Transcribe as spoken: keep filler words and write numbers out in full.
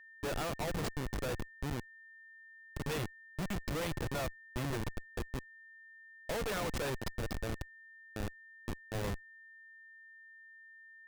that I almost think that for me, you drink enough beer. The only thing I would say is this thing.